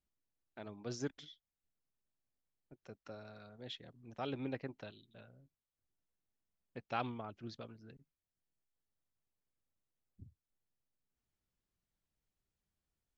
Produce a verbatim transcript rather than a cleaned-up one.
انا مبذر؟ انت انت ماشي يا عم، نتعلم منك انت ال- التعامل مع الفلوس بعمل ازاي.